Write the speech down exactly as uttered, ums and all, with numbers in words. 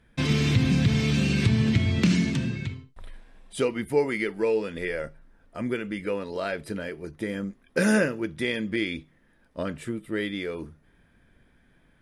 So before we get rolling here, I'm going to be going live tonight with Dan with Dan B on Truth Radio